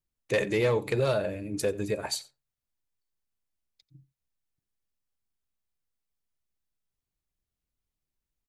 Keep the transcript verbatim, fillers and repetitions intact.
تأدية وكده، يعني انت أديتي أحسن.